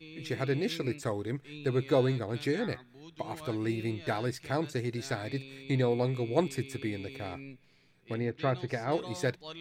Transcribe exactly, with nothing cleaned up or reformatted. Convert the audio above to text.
She had initially told him they were going on a journey, but after leaving Dallas County, he decided he no longer wanted to be in the car. When he had tried to get out, he said